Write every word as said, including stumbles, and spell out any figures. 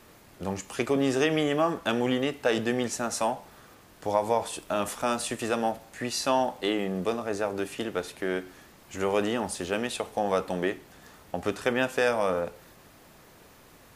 Donc je préconiserais minimum un moulinet de taille deux mille cinq cents pour avoir un frein suffisamment puissant et une bonne réserve de fil, parce que je le redis, on ne sait jamais sur quoi on va tomber. On peut très bien faire euh,